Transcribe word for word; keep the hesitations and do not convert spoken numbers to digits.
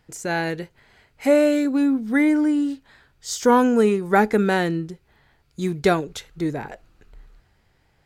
said, hey, we really strongly recommend you don't do that.